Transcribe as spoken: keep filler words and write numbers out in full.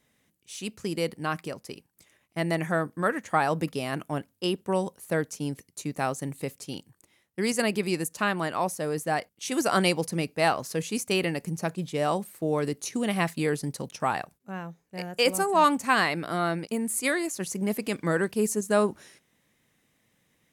She pleaded not guilty. And then her murder trial began on April thirteenth, two thousand fifteen. The reason I give you this timeline also is that she was unable to make bail. So she stayed in a Kentucky jail for the two and a half years until trial. Wow. Yeah, that's it's a long, a long time. time. Um, in serious or significant murder cases, though,